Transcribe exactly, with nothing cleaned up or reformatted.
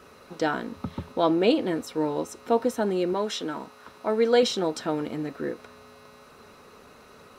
done, while maintenance roles focus on the emotional or relational tone in the group.